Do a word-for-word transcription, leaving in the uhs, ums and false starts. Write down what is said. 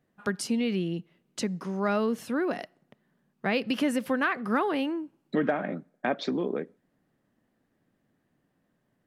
opportunity to grow through it, right? Because if we're not growing, we're dying. Absolutely.